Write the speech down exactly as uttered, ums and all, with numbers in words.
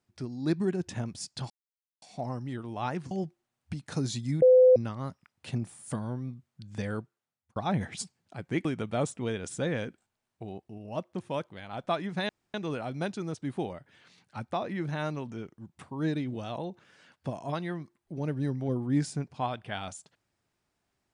deliberate attempts to harm your rival because you do not confirm their priors. I think the best way to say it, what the fuck, man? I thought you've handled it. I've mentioned this before. I thought you've handled it pretty well, but on your one of your more recent podcasts,